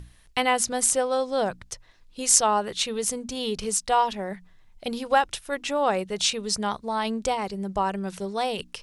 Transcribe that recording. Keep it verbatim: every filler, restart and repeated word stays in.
And as Messala looked, he saw that she was indeed his daughter, and he wept for joy that she was not lying dead in the bottom of the lake.